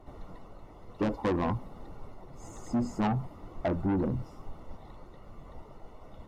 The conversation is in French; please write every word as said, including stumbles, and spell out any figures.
quatre-vingts, six cents à Doullens